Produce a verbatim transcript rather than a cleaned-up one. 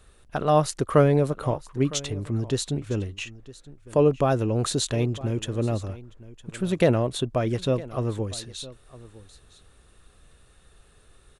At last the crowing of a cock reached him from the distant village, followed by the long-sustained note of another, which was again answered by yet other voices.